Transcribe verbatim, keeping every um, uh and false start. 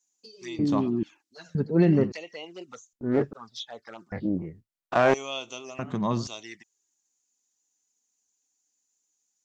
اتنين صح. الناس بتقول ان التالت هينزل بس لسه مفيش حاجه كلام اكيد يعني. ايوه ده اللي انا كنت قصدي عليه.